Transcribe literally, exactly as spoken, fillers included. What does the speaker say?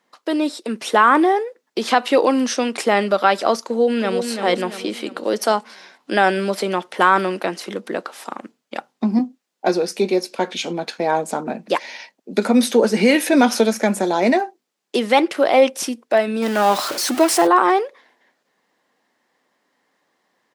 bin ich im Planen. Ich habe hier unten schon einen kleinen Bereich ausgehoben. Der muss halt noch viel, viel größer. Und dann muss ich noch planen und ganz viele Blöcke farmen. Ja. Mhm. Also es geht jetzt praktisch um Material sammeln. Ja. Bekommst du also Hilfe? Machst du das ganz alleine? Eventuell zieht bei mir noch Superseller ein.